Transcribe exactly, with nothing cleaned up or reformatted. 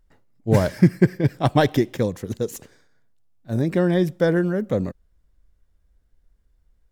What? I might get killed for this. I think Ernay's better than Redbud.